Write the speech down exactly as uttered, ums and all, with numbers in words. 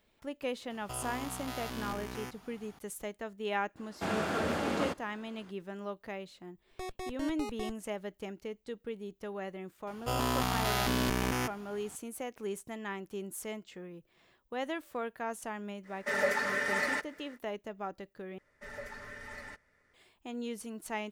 Application of science and technology to predict the state of the atmosphere for a future time in a given location. Human beings have attempted to predict the weather informally for millennia and formally since at least the nineteenth century. Weather forecasts are made by collecting quantitative data about occurring and using scientific